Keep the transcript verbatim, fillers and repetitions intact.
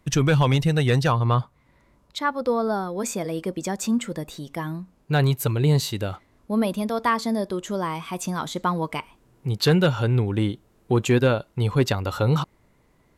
准备好明天的演讲了吗？差不多了，我写了一个比较清楚的提纲。那你怎么练习的？我每天都大声地读出来，还请老师帮我改。你真的很努力，我觉得你会讲得很好。